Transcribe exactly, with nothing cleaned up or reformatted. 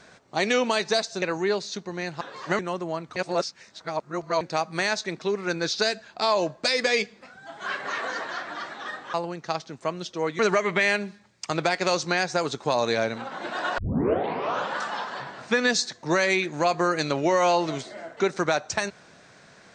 I knew my destiny had a real Superman. Remember, you know the one, real brown top, mask included in the set. Oh, baby! Halloween costume from the store. You remember the rubber band on the back of those masks? That was a quality item. Thinnest gray rubber in the world. It was good for about ten.